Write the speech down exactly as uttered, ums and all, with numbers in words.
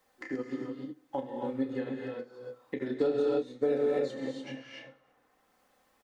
Curie en est nommé directeur et le dote d'une nouvelle relation.